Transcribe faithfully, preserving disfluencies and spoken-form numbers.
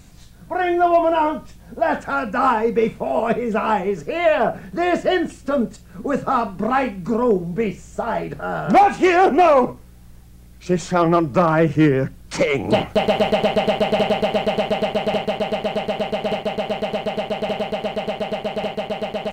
Bring the woman out! Let her die before his eyes, here, this instant, with her bridegroom beside her. Not here, no! She shall not die here, king.